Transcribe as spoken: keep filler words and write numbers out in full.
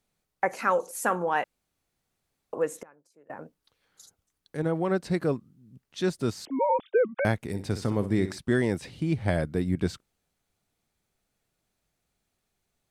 account somewhat what was done to them. And I want to take a just a back into some of the experience he had that you described.